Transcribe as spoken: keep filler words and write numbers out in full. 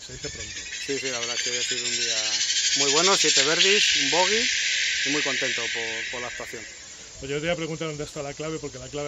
Se dice pronto. Sí, sí, la verdad es que ha sido un día muy bueno, siete birdies, un bogey y muy contento por, por la actuación. Pues yo te voy a preguntar dónde está la clave, porque la clave